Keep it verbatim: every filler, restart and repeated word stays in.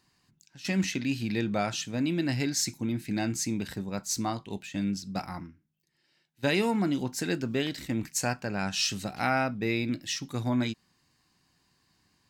השם שלי הלל בש ואני מנהל סיכונים פיננסיים בחברת סמארט אופשנס בע"מ. והיום אני רוצה לדבר איתכם קצת על ההשוואה בין שוק ההון